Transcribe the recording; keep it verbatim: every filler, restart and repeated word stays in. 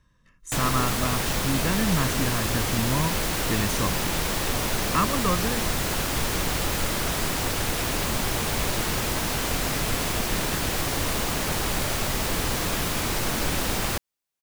ثمربخش بودن مسیر حرکت ما به حساب. اما لازم